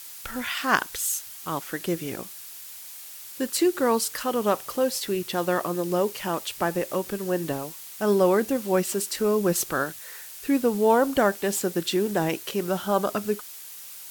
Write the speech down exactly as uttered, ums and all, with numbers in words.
Perhaps I'll forgive you." The two girls cuddled up close to each other on the low couch by the open window, and lowered their voices to a whisper. Through the warm darkness of the June night came the hum of the